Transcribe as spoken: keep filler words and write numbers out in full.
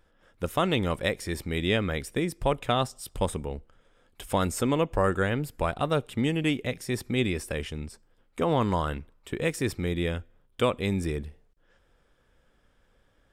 The funding of Access Media makes these podcasts possible. To find similar programs by other community access media stations, go online to access media dot n z.